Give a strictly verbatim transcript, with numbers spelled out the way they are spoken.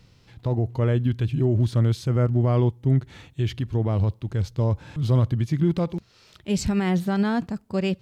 tagokkal együtt egy jó húszan összeverbuválottunk, és kipróbálhattuk ezt a zanati bicikliutat. És ha már zanat, akkor épp